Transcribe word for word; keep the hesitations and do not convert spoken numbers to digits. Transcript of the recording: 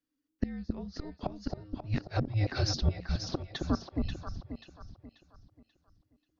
There is also a possibility of becoming accustomed to